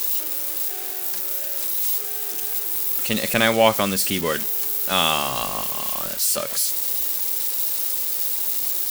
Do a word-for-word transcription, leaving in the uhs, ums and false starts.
Can, can I walk on this keyboard? Ah, that sucks.